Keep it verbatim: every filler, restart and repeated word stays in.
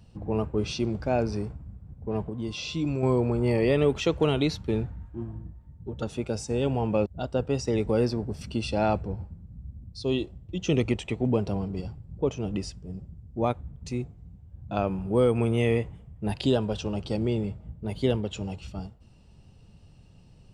kuna kuheshimu kazi, kuna kujiheshimu wewe mwenyewe. Yaani ukishakuwa na discipline, mm. utafika sehemu ambazo hata pesa ilikuwa haiwezi kukufikisha hapo. So hicho ndio kitu kikubwa nitamwambia. Kuwa tuna discipline. Wakati um, wewe mwenyewe na kile ambacho unakiamini na kile ambacho unakifanya.